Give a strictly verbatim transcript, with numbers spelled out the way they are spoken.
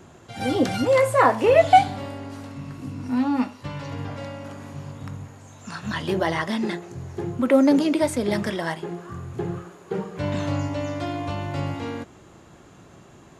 ini අසගේට මම මල්ලි බලා ගන්න. උඹට ඕන නම් ගිහින් ටිකක් සෙල්ලම් කරලා වරේ.